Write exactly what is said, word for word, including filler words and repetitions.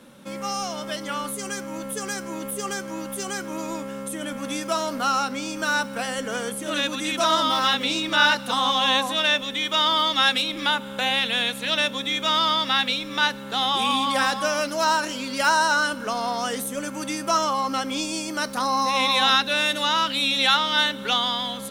Bon baignant sur le bout, sur le bout, sur le bout, sur le bout, sur le bout du banc, mamie m'appelle, sur le bout du banc, mamie m'attend, sur le bout du banc, mamie m'appelle, sur le bout du banc, mamie m'attend. Il y a deux noirs, il y a un blanc, et sur le bout du banc, mamie m'attend. Il y a deux noirs, il y a un blanc.